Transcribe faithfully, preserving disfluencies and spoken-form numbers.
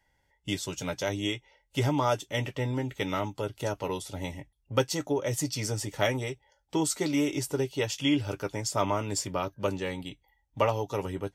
یہ سوچنا چاہیے کہ ہم آج انٹرٹینمنٹ کے نام پر کیا پروس رہے ہیں۔ بچے کو ایسی چیزیں سکھائیں گے تو اس کے لیے اس طرح کی اشلیل حرکتیں سامانیہ سی بات بن جائیں گی۔ بڑا ہو کر وہی بچہ